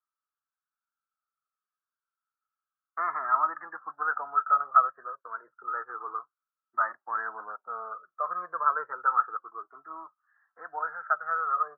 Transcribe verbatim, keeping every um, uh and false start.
হ্যাঁ, হ্যাঁ, আমাদের কিন্তু ফুটবলের কম্বোটা অনেক ভালো ছিল। তোমার স্কুল লাইফে বলো বা এর পরে বলো। তো তখন কিন্তু ভালোই খেলতাম আসলে ফুটবল। কিন্তু এই বয়সের সাথে, সাথে ধরো এই